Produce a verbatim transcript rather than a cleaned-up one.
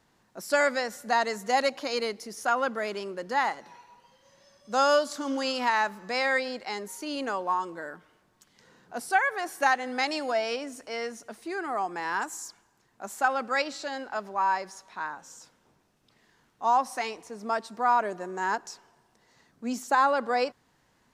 a service that is dedicated to celebrating the dead, those whom we have buried and see no longer. A service that in many ways is a funeral mass, a celebration of lives past. All Saints is much broader than that. We celebrate